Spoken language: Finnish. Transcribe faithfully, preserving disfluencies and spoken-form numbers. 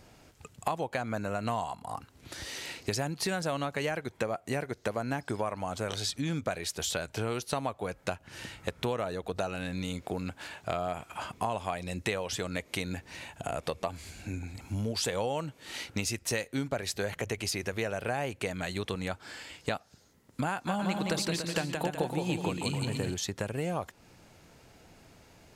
avokämmenellä naamaan. Ja sehän nyt sinänsä on aika järkyttävä, järkyttävä näky varmaan sellaisessa ympäristössä, että se on just sama kuin, että, että tuodaan joku tällainen niin kuin, äh, alhainen teos jonnekin äh, tota, museoon, niin sitten se ympäristö ehkä teki siitä vielä räikeämmän jutun. Ja, ja mä, mä oon niin kuin tässä nyt tämän koko viikon ihmetellyt sitä reaktiota.